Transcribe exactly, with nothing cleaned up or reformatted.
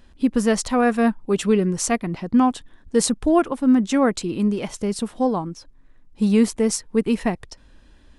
He possessed, however, which Willem the Second had not, the support of a majority in the Estates of Holland. He used this with effect.